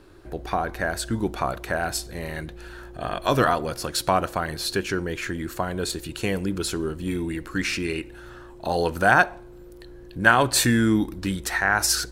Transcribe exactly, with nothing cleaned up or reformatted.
Apple Podcasts, Google Podcasts, and uh, other outlets like Spotify and Stitcher. Make sure you find us. If you can, leave us a review. We appreciate all of that. Now to the tasks